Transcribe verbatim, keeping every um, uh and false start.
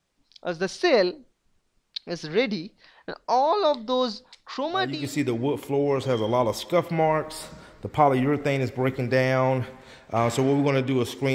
as the cell is ready, and all of those chromatine. Uh, you can see the wood floors has a lot of scuff marks. The polyurethane is breaking down. Uh, so what we're going to do is screen